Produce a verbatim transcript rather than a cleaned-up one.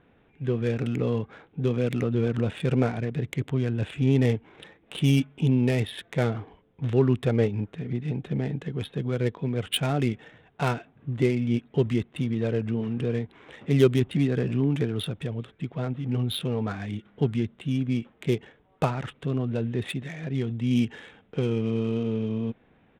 doverlo, doverlo, doverlo affermare, perché poi alla fine chi innesca volutamente, evidentemente, queste guerre commerciali ha degli obiettivi da raggiungere, e gli obiettivi da raggiungere, lo sappiamo tutti quanti, non sono mai obiettivi che partono dal desiderio di eh,